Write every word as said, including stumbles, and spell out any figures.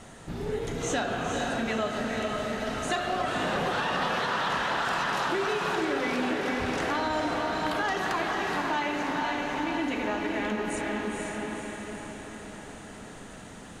So, it's gonna be a little so really clearly. Um, but it's hard to come by. You can take it out of the ground. It's